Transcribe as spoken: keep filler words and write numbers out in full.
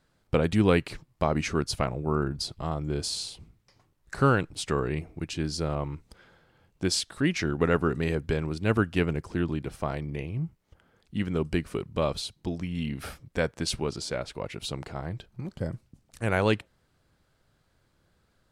But I do like Bobby Short's final words on this current story, which is um, this creature, whatever it may have been, was never given a clearly defined name, even though Bigfoot buffs believe that this was a Sasquatch of some kind. Okay. And I like